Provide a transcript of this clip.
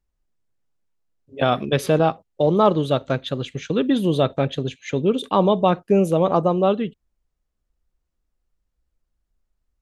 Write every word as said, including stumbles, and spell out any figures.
Ya mesela onlar da uzaktan çalışmış oluyor, biz de uzaktan çalışmış oluyoruz ama baktığın zaman adamlar diyor